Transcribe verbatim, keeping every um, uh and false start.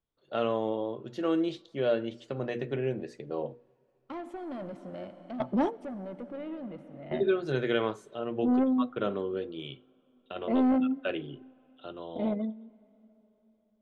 あの、うちのにひきはにひきとも寝てくれるんですけど、あ、そうなんですね。あ、ワンちゃん寝てくれるんですね。寝てくれます、寝てくれます。あの、僕のうん。枕の上に、あの、乗っかっえー、たり、あの、えー